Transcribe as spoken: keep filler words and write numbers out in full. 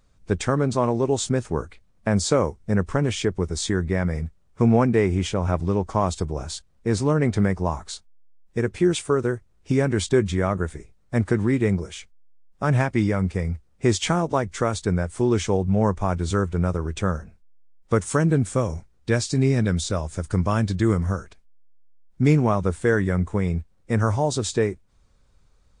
The termines on a little smithwork, and so, in apprenticeship with a Sir Gawain, whom one day he shall have little cause to bless, is learning to make locks. It appears further, he understood geography, and could read English. Unhappy young king, his childlike trust in that foolish old Maurepas deserved another return. But friend and foe, destiny and himself have combined to do him hurt. Meanwhile the fair young queen, in her halls of state,